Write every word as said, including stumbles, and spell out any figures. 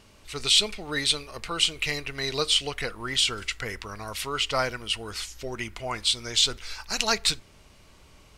For the simple reason, a person came to me, let's look at research paper, and our first item is worth forty points, and they said, I'd like to